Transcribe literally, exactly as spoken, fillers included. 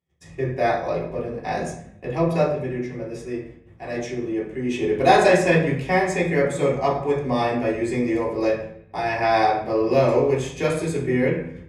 hit that like button, as it helps out the video tremendously and I truly appreciate it. But as I said, you can sync your episode up with mine by using the overlay I have below, which just disappeared.